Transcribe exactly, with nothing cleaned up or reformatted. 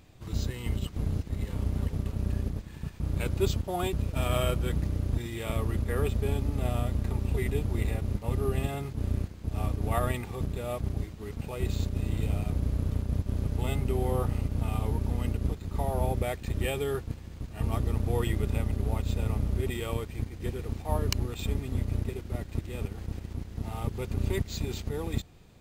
the seams with the uh, ring nut. At this point, uh, the, the uh, repair has been uh, completed. We have the motor in, uh, the wiring hooked up. We've replaced the, uh, the blend door. Uh, we're going to put the car all back together. I'm not going to bore you with having to watch that on the video. If you could get it apart, we're assuming you can get it back together. Uh, but the fix is fairly